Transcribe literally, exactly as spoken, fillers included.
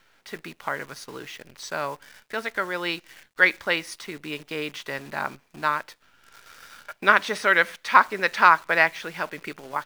to be part of a solution. So it feels like a really great place to be engaged and um, not not just sort of talking the talk, but actually helping people walk